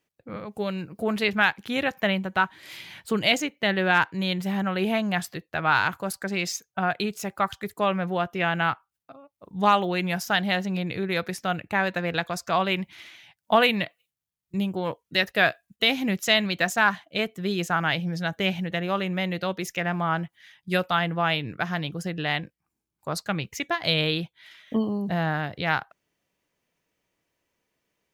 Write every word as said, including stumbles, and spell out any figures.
kun, kun siis mä kirjoittelin tätä sun esittelyä, niin sehän oli hengästyttävää, koska siis äh, itse kaksikymmentäkolmevuotiaana valuin jossain Helsingin yliopiston käytävillä, koska olin, olin niin kuin, tiedätkö, tehnyt sen, mitä sä et viisaana ihmisenä tehnyt, eli olin mennyt opiskelemaan jotain vain vähän niin kuin silleen, koska miksipä ei. Mm. Öö, ja